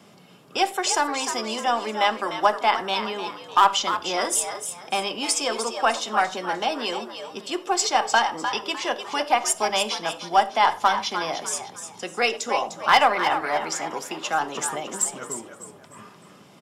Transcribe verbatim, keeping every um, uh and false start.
If for some reason you don't remember what that menu option is, and you see a little question mark in the menu, if you push that button, it gives you a quick explanation of what that function is. It's a great tool. I don't remember every single feature on these things.